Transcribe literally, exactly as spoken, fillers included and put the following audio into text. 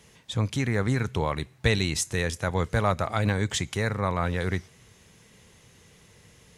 Se on kirja virtuaalipelistä ja sitä voi pelata aina yksi kerrallaan ja yrittää